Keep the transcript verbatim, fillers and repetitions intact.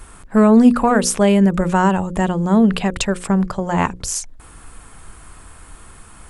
Her only course lay in the bravado that alone kept her from collapse.